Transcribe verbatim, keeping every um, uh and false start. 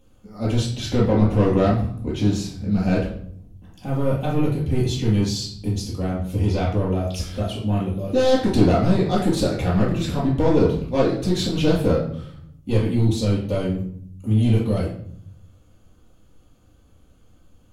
I just, just go by my programme, which is in my head. Have a have a look at Peter Stringer's Instagram for his ab rollout. That's what mine look like. Yeah, I could do that, mate. I could set a camera, but just can't be bothered. Like, it takes so much effort. Yeah, but you also don't. I mean, you look great.